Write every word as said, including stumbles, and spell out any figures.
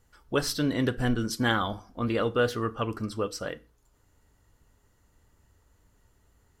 Western Independence Now on the Alberta Republicans website.